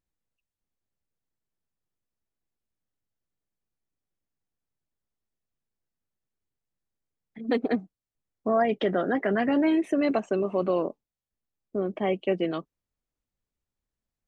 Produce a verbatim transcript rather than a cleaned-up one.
怖いけど、なんか長年住めば住むほど、その退去時の